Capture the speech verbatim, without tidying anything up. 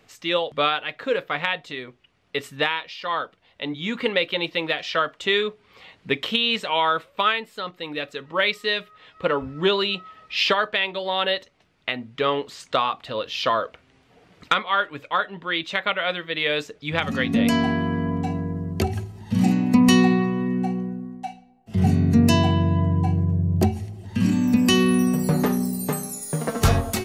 steel, but I could if I had to. It's that sharp, and you can make anything that sharp too. The keys are find something that's abrasive, put a really sharp angle on it, and don't stop till it's sharp. I'm Art with Art and Bree. Check out our other videos. You have a great day.